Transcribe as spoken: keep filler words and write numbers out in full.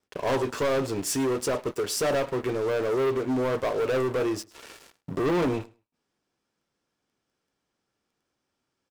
to all the clubs and see what's up with their setup. We're going to learn a little bit more about what everybody's brewing